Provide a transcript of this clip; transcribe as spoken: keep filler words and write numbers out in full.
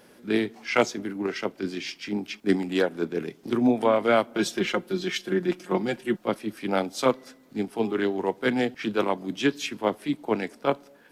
de șase virgulă șaptezeci și cinci de miliarde de lei. Drumul va avea peste șaptezeci și trei de kilometri, va fi finanțat din fonduri europene și de la buget și va fi conectat